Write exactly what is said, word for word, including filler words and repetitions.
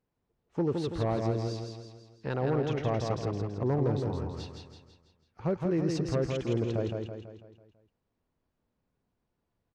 full of surprises, and I wanted to try something along those lines. Hopefully this approach to imitate